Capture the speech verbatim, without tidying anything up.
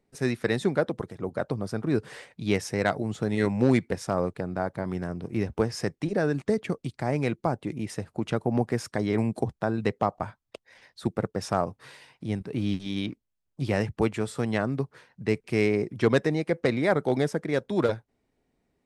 se diferencia un gato porque los gatos no hacen ruido. Y ese era un sonido muy pesado que andaba caminando. Y después se tira del techo y cae en el patio y se escucha como que es cayera un costal de papas súper pesado. Y, ent- y, y ya después yo soñando de que yo me tenía que pelear con esa criatura